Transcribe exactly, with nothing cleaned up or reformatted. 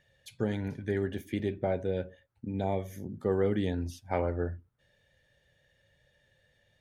spring they were defeated by the Novgorodians, however.